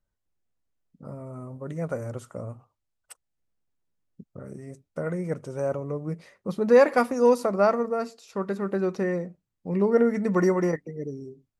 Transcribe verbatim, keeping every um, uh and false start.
अ, बढ़िया था यार उसका। भाई तगड़े ही करते थे यार वो लोग भी। उसमें तो यार काफी वो सरदार वरदार छोटे छोटे जो थे, उन लोगों ने भी कितनी बढ़िया बढ़िया एक्टिंग करी थी।